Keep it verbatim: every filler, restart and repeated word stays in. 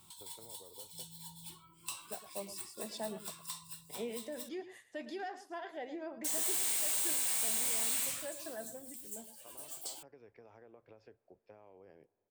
ما برداشة؟ لا خالص مش عنه حتى. يعني انت بتجيب بتجيب اسماء غريبه بجد. يعني ما تكررش الافلام دي كلها. انا كنت عارف حاجه زي كده، حاجه اللي هو كلاسيك وبتاع، ويعني